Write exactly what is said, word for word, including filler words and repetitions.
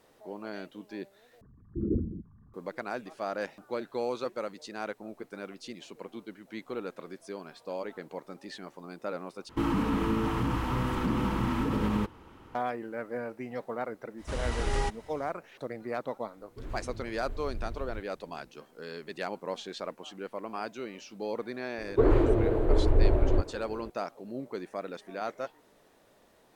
con eh, tutti quei bacchanali, di fare qualcosa per avvicinare, comunque tenere vicini, soprattutto i più piccoli, la tradizione storica, importantissima, fondamentale della nostra città. Ah, il Verdigno Collar, il tradizionale Verdigno Collar, è stato rinviato a quando? Ma è stato rinviato, intanto l'abbiamo rinviato a maggio, eh, vediamo però se sarà possibile farlo a maggio, in subordine lo faremo per settembre, insomma c'è la volontà comunque di fare la sfilata